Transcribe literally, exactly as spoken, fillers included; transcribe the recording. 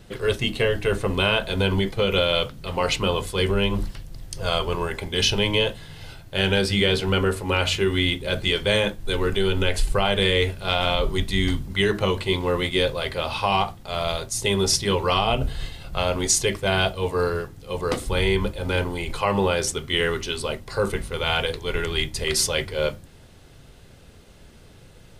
earthy character from that, and then we put a, a marshmallow flavoring uh, when we're conditioning it. And as you guys remember from last year, we at the event that we're doing next Friday, uh, we do beer poking where we get like a hot uh, stainless steel rod, uh, and we stick that over over a flame, and then we caramelize the beer, which is like perfect for that. It literally tastes like a